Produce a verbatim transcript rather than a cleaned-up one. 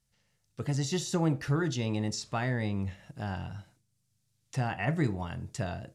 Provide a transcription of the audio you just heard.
because it's just so encouraging and inspiring uh, to everyone to